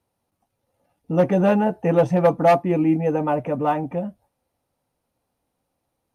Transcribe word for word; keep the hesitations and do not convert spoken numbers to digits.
La cadena té la seva pròpia línia de marca blanca.